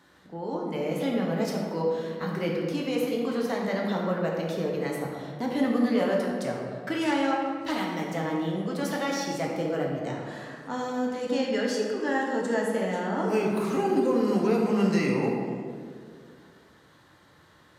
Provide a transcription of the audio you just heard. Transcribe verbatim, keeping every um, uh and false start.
네, 설명을 하셨고, 안 그래도 티비에서 인구조사한다는 광고를 봤던 기억이 나서 남편은 문을 열어줬죠. 그리하여 파란만장한 인구조사가 시작된 거랍니다. 어, 대개 몇 식구가 거주하세요? 왜 그런 건 왜 묻는데요?